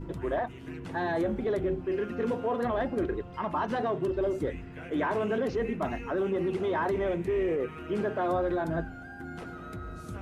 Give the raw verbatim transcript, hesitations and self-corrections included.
கூட எம்பிக்களை பெற்று திரும்ப போறதுக்கான வாய்ப்புகள் இருக்கு. ஆனா பாஜகவை பொறுத்த அளவுக்கு யார் வந்தாலுமே சேர்த்திப்பாங்க. அது வந்து என்னைக்குமே யாரையுமே வந்து இந்த தகவல்கள்